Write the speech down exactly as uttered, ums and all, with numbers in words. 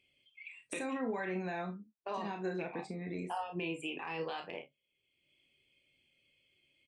So rewarding, though, oh, to have those opportunities. Amazing. I love it.